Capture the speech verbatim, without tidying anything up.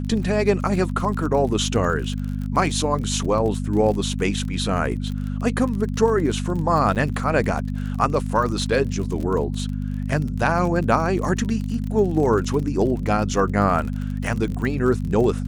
Tintaggon, I have conquered all the stars. My song swells through all the space besides. I come victorious from Mon and Kanagat on the farthest edge of the worlds. And thou and I are to be equal lords when the old gods are gone, and the green earth knoweth